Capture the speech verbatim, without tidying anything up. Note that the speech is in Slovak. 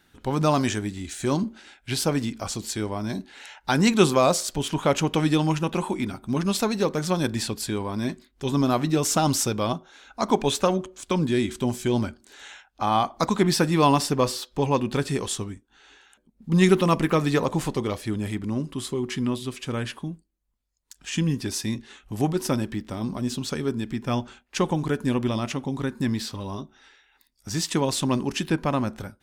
Povedala mi, že vidí film, že sa vidí asociovane a niekto z vás, z poslucháčov, to videl možno trochu inak. Možno sa videl tzv. Disociovane, to znamená videl sám seba ako postavu v tom deji, v tom filme. A ako keby sa díval na seba z pohľadu tretej osoby. Niekto to napríklad videl ako fotografiu nehybnú, tú svoju činnosť zo včerajšku. Všimnite si, vôbec sa nepýtam, ani som sa Ivet nepýtal, čo konkrétne robila, na čo konkrétne myslela. Zisťoval som len určité parametre.